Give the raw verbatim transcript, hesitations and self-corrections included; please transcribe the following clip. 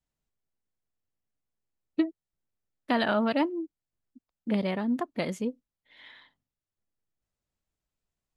Kalau over kan gak ada rontok gak sih?